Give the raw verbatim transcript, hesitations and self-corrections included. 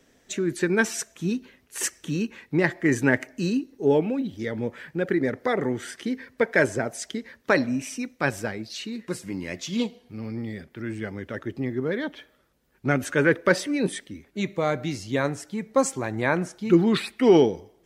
носки, цки, мягкий знак «и», ому, ему. Например, по-русски, по-казацки, по-лисьи, по-зайчьи. По-свинячьи? Ну нет, друзья мои, так ведь не говорят. Надо сказать по-свински. И по-обезьянски, по-слонянски. Да вы что?